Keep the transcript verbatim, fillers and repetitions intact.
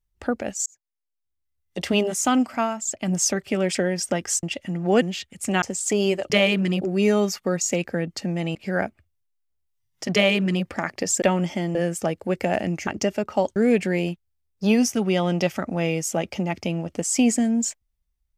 purpose. Between the sun cross and the circular shores like Sitges and Woodinge, it's not to see that today many wheels were sacred to many Europe. Today, many practice Stonehenges like Wicca and difficult druidry use the wheel in different ways, like connecting with the seasons,